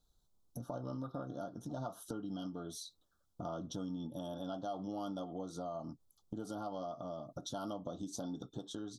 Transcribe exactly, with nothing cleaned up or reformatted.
if I remember correctly, I think I have thirty members uh, joining, and, and I got one that was, um, he doesn't have a, a, a channel, but he sent me the pictures,